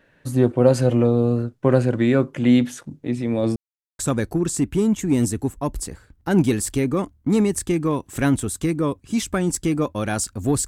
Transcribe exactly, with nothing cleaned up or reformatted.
Nos dio por hacerlo, por hacer videoclips, hicimos kursy pięciu języków obcych: angielskiego, niemieckiego, francuskiego, hiszpańskiego oraz włoskiego.